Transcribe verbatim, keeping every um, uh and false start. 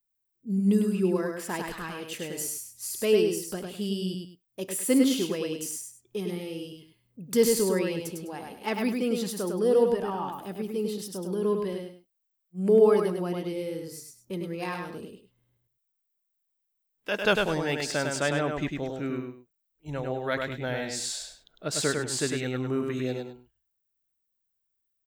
New York psychiatrist space, but he accentuates in a disorienting way. Everything's just a little bit off. Everything's just a little bit more than what it is in reality. That definitely makes sense. I know people who, you know, will recognize a certain city in the movie and